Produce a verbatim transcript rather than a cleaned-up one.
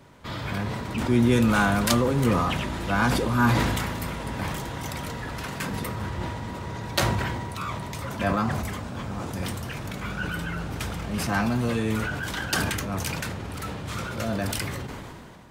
Tuy nhiên là có lỗi nhựa giá triệu hai, đẹp lắm. Ánh sáng nó hơi rất là đẹp.